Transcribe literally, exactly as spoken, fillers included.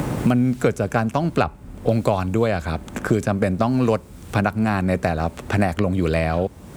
มันเกิดจากการต้องปรับองค์กรด้วยอะครับคือจำเป็นต้องลดพนักงานในแต่ละแผนกลงอยู่แล้ว